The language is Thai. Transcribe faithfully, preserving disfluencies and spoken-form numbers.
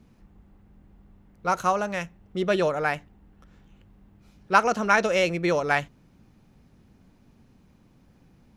รักเขาแล้วไงมีประโยชน์อะไรรักแล้วทำร้ายตัวเองมีประโยชน์อะไร